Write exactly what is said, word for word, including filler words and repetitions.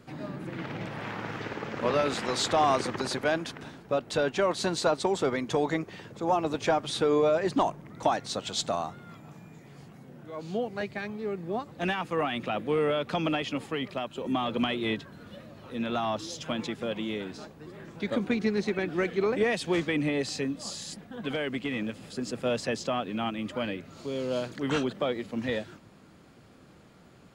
Well, those are the stars of this event, but uh, Gerald Sinstad's also been talking to one of the chaps who uh, is not quite such a star. You are Mortlake Anglia and what? An Alpha Rowing Club. We're a combination of three clubs sort of amalgamated in the last twenty, thirty years. Do you but compete in this event regularly? Yes, we've been here since the very beginning, since the first head started in nineteen twenty. We're, uh, we've always boated from here.